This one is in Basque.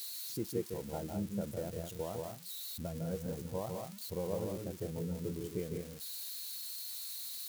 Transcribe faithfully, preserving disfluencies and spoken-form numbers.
Zikleko baldintza beharrezkoa, baina ez nahikoa, probabilitate momentu guztien.